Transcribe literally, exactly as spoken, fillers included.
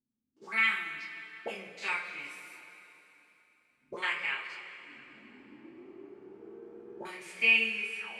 Round in darkness. Blackout. Once days